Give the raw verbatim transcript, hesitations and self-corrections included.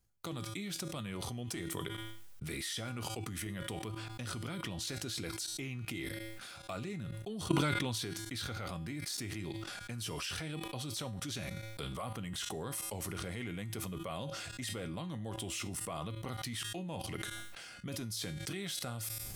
kan het eerste paneel gemonteerd worden. Wees zuinig op uw vingertoppen en gebruik lancetten slechts één keer. Alleen een ongebruikt lancet is gegarandeerd steriel en zo scherp als het zou moeten zijn. Een wapeningskorf over de gehele lengte van de paal is bij lange mortelschroefpalen praktisch onmogelijk. Met een centreerstaaf